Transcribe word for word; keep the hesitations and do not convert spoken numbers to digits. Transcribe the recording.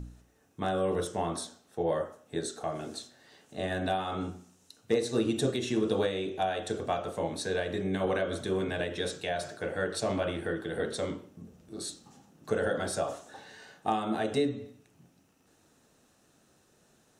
my little response for his comments. And um, basically he took issue with the way I took about the foam, said I didn't know what I was doing, that I just guessed it could have hurt somebody, hurt, could have hurt some, could have hurt myself. Um, I did